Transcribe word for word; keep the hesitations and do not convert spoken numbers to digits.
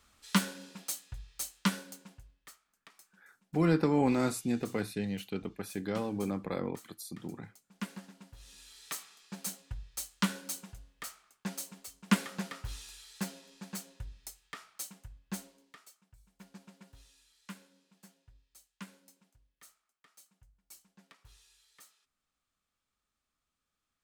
Более того, у нас нет опасений, что это посягало бы на правила процедуры.